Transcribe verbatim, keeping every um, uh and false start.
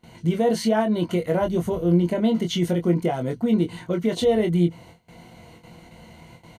diversi anni che radiofonicamente ci frequentiamo e quindi ho il piacere di